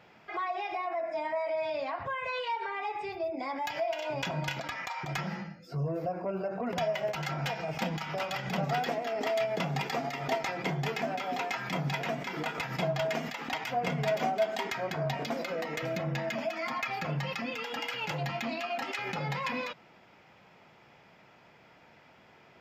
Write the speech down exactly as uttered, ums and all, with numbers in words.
மயக வச்சவரே அப்படியே மலைச்சு நின்னவரே சோழ கொல்லக்குள்ள அப்படியே வளர்ச்சி கொண்டவரே